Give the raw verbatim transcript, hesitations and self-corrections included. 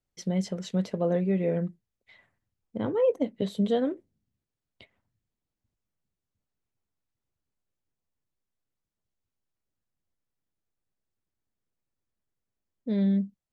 Çizmeye çalışma çabaları görüyorum. Ya ama iyi de yapıyorsun canım. Hmm.